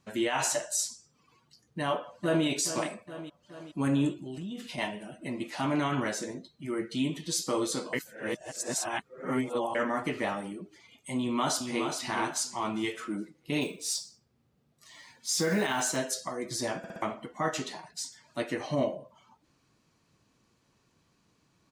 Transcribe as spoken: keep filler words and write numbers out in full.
the assets. Now, let me explain. When you leave Canada and become a non-resident, you are deemed to dispose of assets at fair market value, and you must pay tax on the accrued gains. Certain assets are exempt from departure tax, like your home,